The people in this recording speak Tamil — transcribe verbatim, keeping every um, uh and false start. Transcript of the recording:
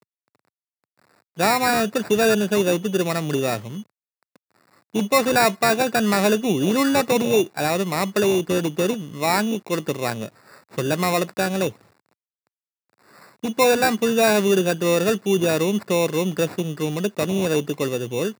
ராமாயணத்தில் சிவதனுசை வைத்து திருமணம் முடிவாகும். இப்போ சில அப்பாக்கள் தன் மகளுக்கு உயிருள்ள பெரியை, அதாவது மாப்பிள்ளையை தேடி தேடி வாங்கி கொடுத்துடுறாங்க. செல்லமா வளர்த்தாங்களே. இப்போதெல்லாம் புதிதாக வீடு கட்டுபவர்கள் Pooja room, store room, dressing room தனியே வைத்துக் கொள்வது போல்